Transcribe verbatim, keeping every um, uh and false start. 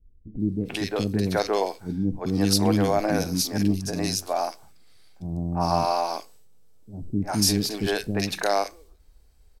do, teďka do hodně zložované směrnice NIS dva. A já si myslím, že teďka